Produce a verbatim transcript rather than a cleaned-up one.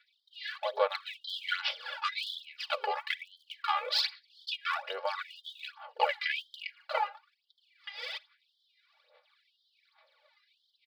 mukana sitä purkin kanssa. Hyvä. Oikein.